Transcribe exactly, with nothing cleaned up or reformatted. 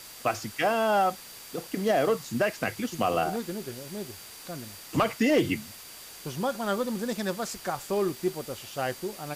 Βασικά, έχω και μια ερώτηση. Εντάξει, να κλείσουμε, αλλά. Εννοείται, εννοείται. Κάντε με. Σμακ, τι έγινε? Το Smack, Παναγιώτη μου, δεν έχει ανεβάσει καθόλου τίποτα στο site του.